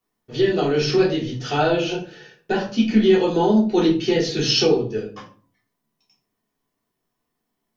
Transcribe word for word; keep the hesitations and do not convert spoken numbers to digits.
vient dans le choix des vitrages, particulièrement pour les pièces chaudes.